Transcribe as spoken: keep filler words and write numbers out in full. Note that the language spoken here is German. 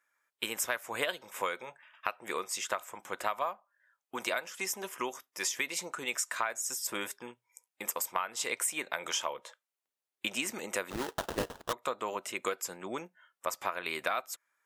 In den zwei vorherigen Folgen hatten wir uns die Schlacht von Poltawa und die anschließende Flucht des schwedischen Königs Karls des Zwölften ins osmanische Exil angeschaut. In diesem Interview erklärt Doktor Dorothee Götze nun, was parallel dazu